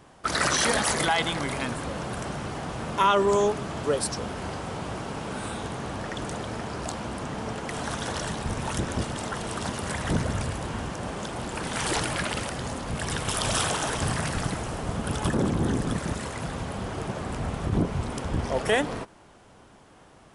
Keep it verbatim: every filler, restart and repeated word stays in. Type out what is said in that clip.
Just gliding with hands. Arrow breaststroke. Okay?